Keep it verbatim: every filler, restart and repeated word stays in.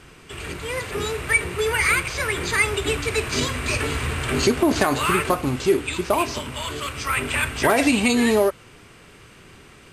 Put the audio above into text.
Excuse me, but we were actually trying to get to the chieftain. Cupo sounds pretty fucking cute. She's awesome. Why is he hanging or